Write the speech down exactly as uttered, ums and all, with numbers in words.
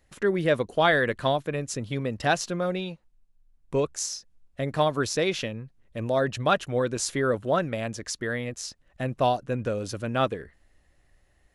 After we have acquired a confidence in human testimony, books, and conversation, enlarge much more the sphere of one man's experience and thought than those of another.